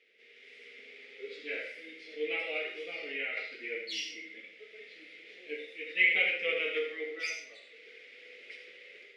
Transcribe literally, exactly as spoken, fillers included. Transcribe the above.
Yes, will not like, will not react to the M V P. If, if they cut it to another program,